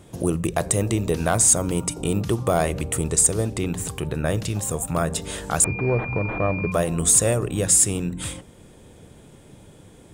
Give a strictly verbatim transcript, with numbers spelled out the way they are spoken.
will be attending the N A S Summit in Dubai between the seventeenth to the nineteenth of March, as it was confirmed by Nusser Yassin,